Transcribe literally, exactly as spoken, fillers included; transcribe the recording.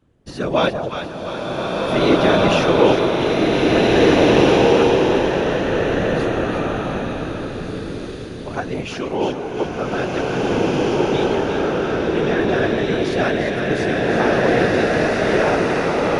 الزواج في إيجاد الشروط وهذه الشروط ربما تكون بمعنى أن الإنسان يكتسب